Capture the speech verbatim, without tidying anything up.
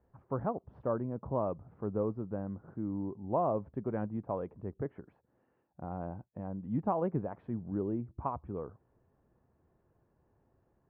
for help starting a club for those of them who love to go down to Utah Lake and take pictures. Uh, and Utah Lake is actually really popular